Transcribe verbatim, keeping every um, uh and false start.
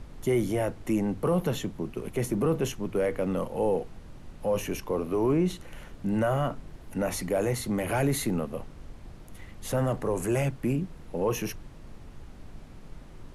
Και για την πρόταση που του, και στην πρόταση που του έκανε ο Όσιος Κορδούης να, να συγκαλέσει Μεγάλη Σύνοδο, σαν να προβλέπει ο Όσιος